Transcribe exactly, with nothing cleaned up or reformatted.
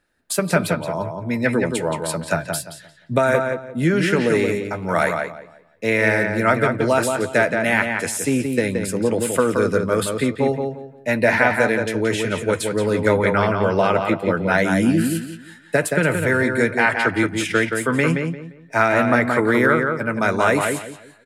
Sometimes I'm wrong. I mean, everyone's wrong sometimes. But usually I'm right. And, you know, I've been blessed with that knack to see things a little further than most people and to have that intuition of what's really going on where a lot of people are naive. That's been a very good attribute and strength for me uh, in my career and in my life.